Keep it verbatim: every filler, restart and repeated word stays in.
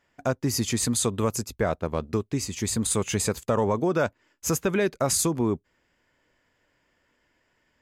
от тысяча семьсот двадцать пятого до тысяча семьсот шестьдесят второго года составляют особую